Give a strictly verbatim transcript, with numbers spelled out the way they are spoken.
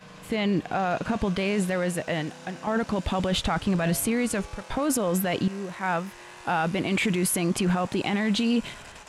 within uh, a couple days, there was an, an article published talking about a series of proposals that you have uh, been introducing to help the energy